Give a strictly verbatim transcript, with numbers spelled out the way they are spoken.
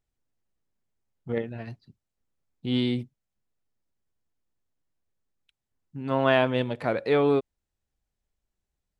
Verdade. E não é a mesma, cara. Eu